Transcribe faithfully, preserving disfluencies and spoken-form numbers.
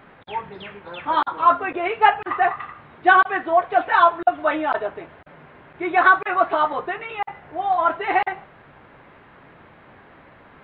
हाँ, आपको यही करना है, जहाँ पे जोर चलता है आप लोग वहीं आ जाते हैं कि यहाँ पे वो साफ होते नहीं है, वो औरतें हैं।